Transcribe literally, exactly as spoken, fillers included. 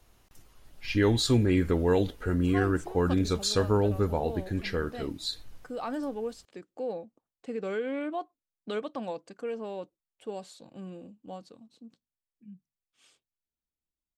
She also made the world premiere recordings of several Vivaldi concertos. 그 안에서 먹을 수도 있고 되게 넓었 넓었던 것 같아. 그래서 좋았어. 응, 맞아. 진짜. 응.